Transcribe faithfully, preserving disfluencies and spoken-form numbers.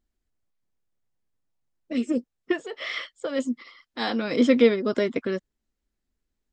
そうですね。あの、一生懸命答えてくれ